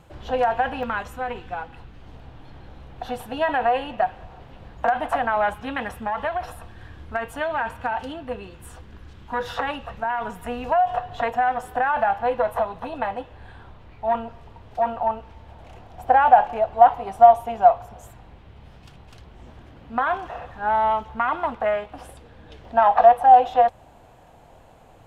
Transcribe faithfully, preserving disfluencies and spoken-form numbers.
Šajā gadījumā ir svarīgāk šis viena veida tradicionālās ģimenes modelis vai cilvēks kā indivīds, kurš šeit vēlas dzīvot, šeit vēlas strādāt, veidot savu ģimeni un, un, un strādāt pie Latvijas valsts izaugsmes. Man, uh, mamma un tētis nav precējušies.